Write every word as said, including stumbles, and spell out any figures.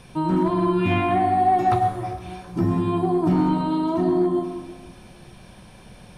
Ooh, yeah. Ooh.